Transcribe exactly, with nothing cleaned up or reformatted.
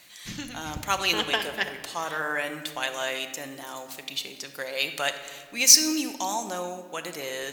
uh, probably in the wake of Harry Potter and Twilight and now Fifty Shades of Grey, but we assume you all know what it is.